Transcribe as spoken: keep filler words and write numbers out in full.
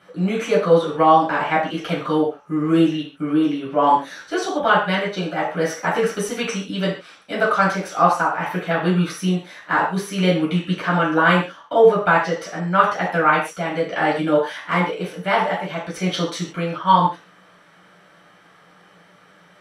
nuclear goes wrong, uh, Happy, it can go really, really wrong. So let's talk about managing that risk. I think specifically even in the context of South Africa, where we've seen uh, Kusile and Modipi come online over budget and not at the right standard, uh, you know, and if that, I think, had potential to bring harm